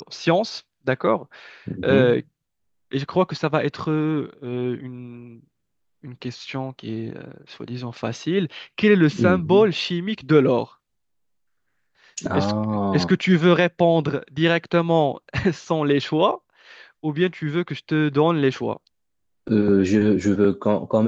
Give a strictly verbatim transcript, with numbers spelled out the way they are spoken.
sciences, d'accord? Mhm. Euh, et je crois que ça va être euh, une, une question qui est, euh, soi-disant, facile. Quel est le Mhm. symbole chimique de l'or? Est-ce, est-ce que Ah, tu veux répondre directement sans les choix, ou bien tu veux que je te donne les choix? euh, je, je veux quand, quand